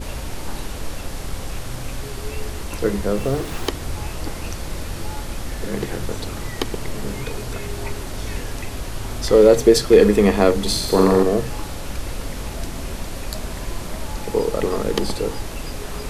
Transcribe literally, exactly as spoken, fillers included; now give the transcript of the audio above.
already have that. I already have that done. So that's basically everything I have just for normal. Well, I don't know what I do stuff.